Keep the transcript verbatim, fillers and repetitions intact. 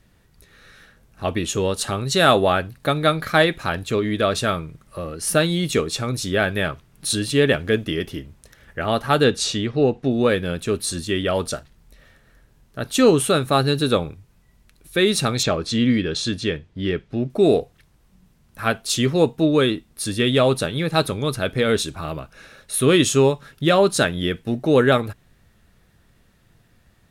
好比说长假完刚刚开盘就遇到像呃三一九枪击案那样直接两根跌停，然后它的期货部位呢就直接腰斩。那就算发生这种非常小几率的事件，也不过它期货部位直接腰斩，因为它总共才配 百分之二十 嘛，所以说腰斩也不过让它